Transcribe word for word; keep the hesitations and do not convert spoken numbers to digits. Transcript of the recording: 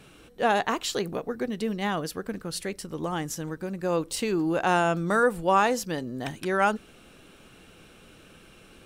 Uh, actually, what we're going to do now is we're going to go straight to the lines, and we're going to go to uh, Merv Wiseman. You're on.